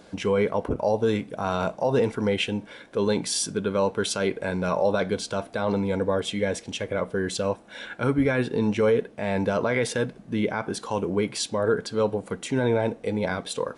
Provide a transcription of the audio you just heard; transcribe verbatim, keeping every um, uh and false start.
Enjoy. I'll put all the uh, all the information, the links to the developer site, and uh, all that good stuff down in the underbar so you guys can check it out for yourself. I hope you guys enjoy it, and uh, like I said, the app is called Wake Smarter. It's available for two ninety-nine in the App Store.